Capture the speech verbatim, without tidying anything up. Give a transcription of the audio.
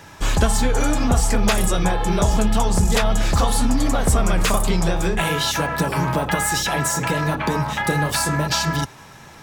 dass wir irgendwas gemeinsam hätten, auch in tausend Jahren kommst du niemals an mein fucking Level. Ey, ich rap darüber, dass ich Einzelgänger bin, denn auf so Menschen wie